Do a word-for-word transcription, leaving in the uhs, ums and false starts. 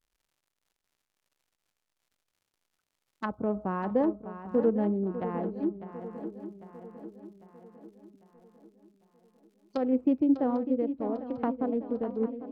Aprovada, Aprovada por unanimidade. Solicito, então, ao diretor que faça a leitura do